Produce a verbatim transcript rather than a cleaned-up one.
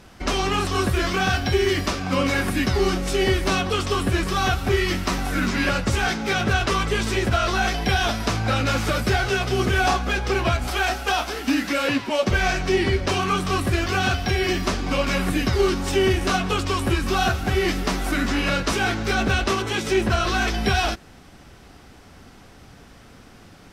Ponos što se vrati, donesi kući zato što se zlati. Srbija čeka da dođeš iz daleka, da naša zemlja bude opet prvak sveta. Igra i pobedi, ponos što se vrati, donesi kući zato što se zlati. Srbija čeka da dođeš iz daleka.